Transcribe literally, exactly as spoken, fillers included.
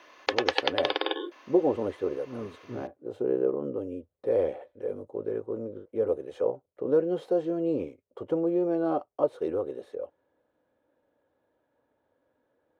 そうですかね。僕もその一人だったんですけどね、うん、でそれでロンドンに行ってで向こうでレコーディングやるわけでしょ。隣のスタジオにとても有名なアーティストがいるわけですよ。